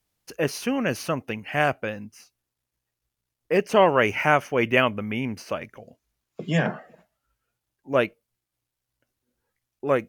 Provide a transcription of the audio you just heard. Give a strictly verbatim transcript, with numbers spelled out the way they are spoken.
as soon as something happens, it's already halfway down the meme cycle. Yeah. Like, like